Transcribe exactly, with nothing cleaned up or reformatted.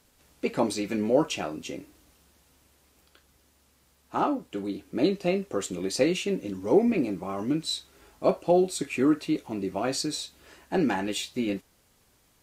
becomes even more challenging. How do we maintain personalization in roaming environments, uphold security on devices, and manage the